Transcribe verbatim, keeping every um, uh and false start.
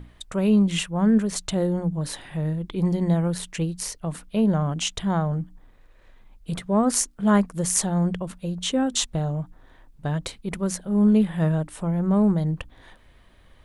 Strange, wondrous tone was heard in the narrow streets of a large town. It was like the sound of a church bell, but it was only heard for a moment,